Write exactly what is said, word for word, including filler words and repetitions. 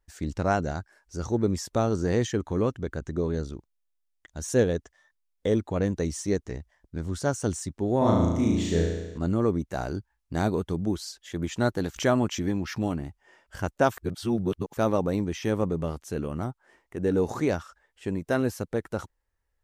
פילטרדה זכו במספר זהה של קולות בקטגוריה זו. הסרט אל ארבעים ושבע מבוסס על סיפורו האמיתי של מנולו ויטל, נהג אוטובוס שבשנת אלף תשע מאות שבעים ושמונה חטף גבזו בקו ארבעים ושבע בברצלונה כדי להוכיח שניתן לספק תחבורה